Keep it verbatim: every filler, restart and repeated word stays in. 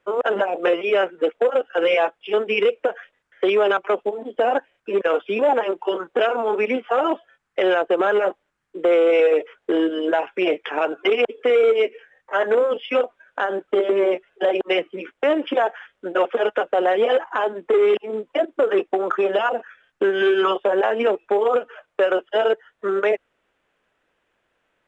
todas las medidas de fuerza, de acción directa, se iban a profundizar y nos iban a encontrar movilizados en las semanas de las fiestas. Ante este anuncio, ante la inexistencia de oferta salarial, ante el intento de congelar los salarios por tercer mes